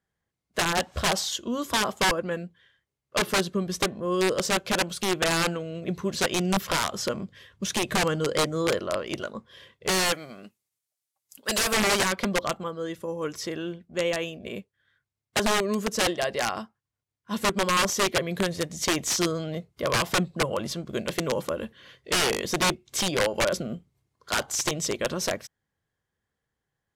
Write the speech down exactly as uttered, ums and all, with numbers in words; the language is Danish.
der er et pres udefra for, at man opfører sig på en bestemt måde, og så kan der måske være nogle impulser indenfra, som måske kommer noget andet, eller et eller andet. Øhm, men det var noget, jeg har kæmpet ret meget med i forhold til, hvad jeg egentlig... Altså nu fortalte jeg, at jeg har følt mig meget sikker i min kønsidentitet, siden jeg var femten år, og ligesom begyndte at finde ord for det. Øh, så det er ti år, hvor jeg sådan ret stensikkert har sagt,